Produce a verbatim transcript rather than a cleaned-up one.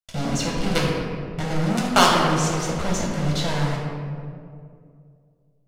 Care is repeated, and the new father receives a present from the child.